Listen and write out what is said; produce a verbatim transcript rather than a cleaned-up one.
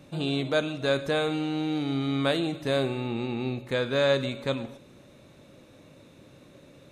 بلدة ميتا كذلك